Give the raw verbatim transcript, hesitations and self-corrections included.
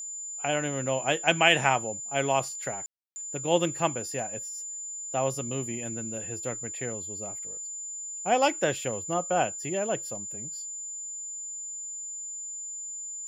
I don't even know. I, I might have them. I lost track. The Golden Compass. Yeah, it's that was the movie, and then the His Dark Materials was afterwards. I like that show. It's not bad. See, I like some things.